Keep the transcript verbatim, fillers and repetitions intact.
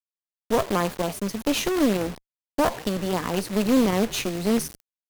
What life lessons have they shown you? What P B Is will you now choose instead?